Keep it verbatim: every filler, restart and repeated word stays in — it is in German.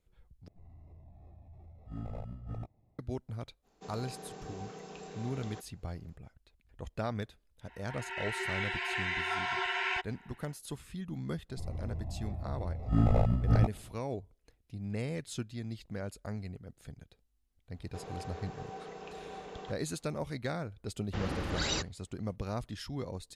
geboten hat, alles zu tun, nur damit sie bei ihm bleibt. Doch damit hat er das Aus seiner Beziehung besiegelt. Denn du kannst so viel du möchtest an einer Beziehung arbeiten. Wenn eine Frau die Nähe zu dir nicht mehr als angenehm empfindet, dann geht das alles nach hinten los. Da ist es dann auch egal, dass du nicht mehr aus der Flasche trinkst, dass du immer brav die Schuhe ausziehst.